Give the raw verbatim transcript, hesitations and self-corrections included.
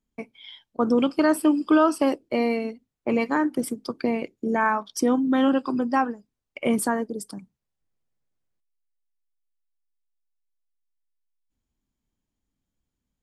Cuando uno quiere hacer un closet eh, elegante, siento que la opción menos recomendable es esa de cristal.